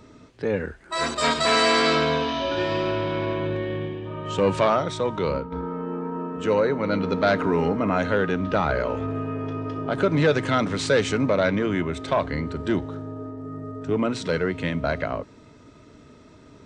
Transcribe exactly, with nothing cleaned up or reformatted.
There. So far, so good. Joey went into the back room, and I heard him dial. I couldn't hear the conversation, but I knew he was talking to Duke. Two minutes later, he came back out.